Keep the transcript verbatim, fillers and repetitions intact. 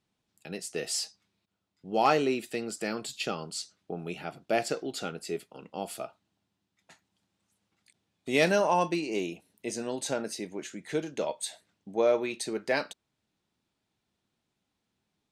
And it's this: why leave things down to chance when we have a better alternative on offer? The N L R B E is an alternative which we could adopt were we to adapt